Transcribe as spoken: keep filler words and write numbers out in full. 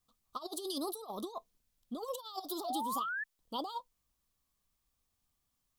阿拉就认侬做老大，侬叫阿拉做啥就做啥，哪能？